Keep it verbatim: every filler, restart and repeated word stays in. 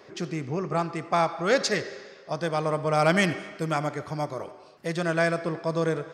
চ্যুতি ভুল ভ্রান্তি পাপ রয়েছে, অতএব আল্লাহ রাব্বুল আলামিন তুমি আমাকে ক্ষমা করো। এই জন্য লাইলাতুল কদরের